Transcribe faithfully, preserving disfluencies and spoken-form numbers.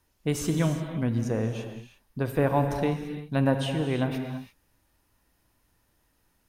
Essayons, me disais-je, de faire entrer la nature et l'infini.